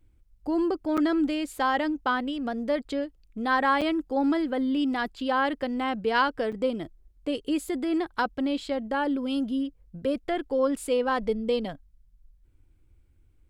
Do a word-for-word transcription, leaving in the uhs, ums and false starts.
कुंभकोणम दे सारंगपानी मंदर च, नारायण कोमलवल्ली नाच्जियार कन्नै ब्याह् करदे न ते इस दिन अपने शरधालुएं गी बेह्तर कोल सेवा दिंदे न।